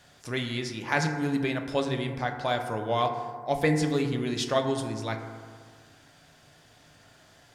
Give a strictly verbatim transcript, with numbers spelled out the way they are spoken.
three years. He hasn't really been a positive impact player for a while. Offensively, he really struggles with his lack